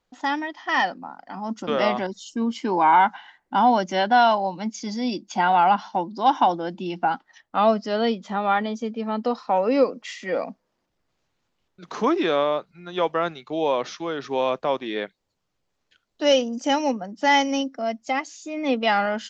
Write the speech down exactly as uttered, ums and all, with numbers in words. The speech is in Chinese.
summer time 嘛，然后准对啊，备着出去玩儿。然后我觉得我们其实以前玩了好多好多地方，然后我觉得以前玩那些地方都好有趣哦。可以啊。那要不然你给我说一说，到底对，以前我们在那个加西那边儿的时